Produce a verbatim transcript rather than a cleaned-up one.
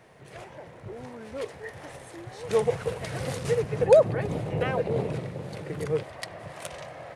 Oh, look. That's really good, right? Now,